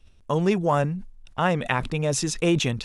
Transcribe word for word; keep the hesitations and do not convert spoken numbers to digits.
Only one. I'm acting as his agent.